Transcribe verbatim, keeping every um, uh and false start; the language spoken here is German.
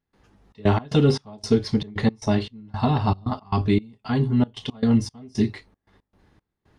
Der Halter des Fahrzeugs mit dem Kennzeichen H H A B hundertdreiundzwanzig